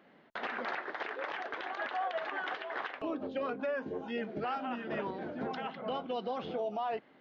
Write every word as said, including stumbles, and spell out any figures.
Kućo, gde si, Framiliju? Dobro došao, majko.